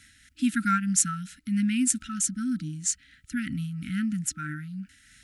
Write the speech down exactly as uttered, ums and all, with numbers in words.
He forgot himself in the maze of possibilities, threatening and inspiring.